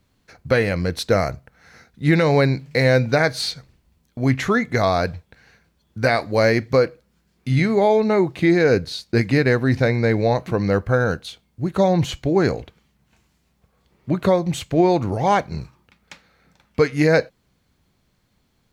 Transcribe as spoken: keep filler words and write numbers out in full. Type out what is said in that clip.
Bam, it's done. You know, and and that's, we treat God that way, but you all know kids that get everything they want from their parents. We call them spoiled. We call them spoiled rotten. But yet,